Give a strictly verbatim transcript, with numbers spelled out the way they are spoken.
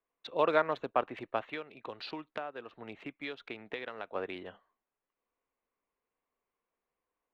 Órganos de participación y consulta de los municipios que integran la cuadrilla.